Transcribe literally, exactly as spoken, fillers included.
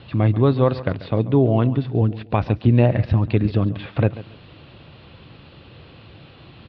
Mais duas horas, cara, só do ônibus. O ônibus passa aqui, né? São aqueles ônibus fret...